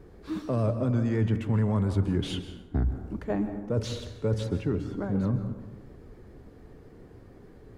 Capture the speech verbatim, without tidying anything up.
Uh, under the age of twenty-one is abuse. Okay. That's, that's the truth, right. You know?